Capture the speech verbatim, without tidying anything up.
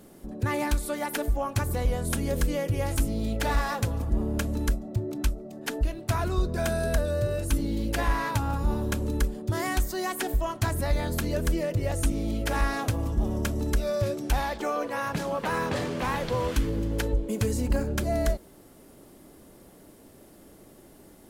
Na yanso ya se fonka se yanso ye fiedie sika. Ken palute sika. Ma yanso ya se fonka se yanso ye fiedie sika. Yeah, Jonya me wo ba me kai bo. Mi besika.